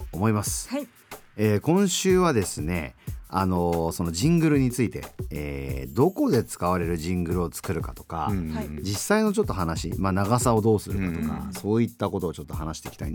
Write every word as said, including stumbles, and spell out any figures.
思います、はい。えー、今週はですね、あのー、そのジングルについて、えー、どこで使われるジングルを作るかとか、うん、実際のちょっと話、まあ、長さをどうするかとか、うん、そういったことをちょっと話していきたい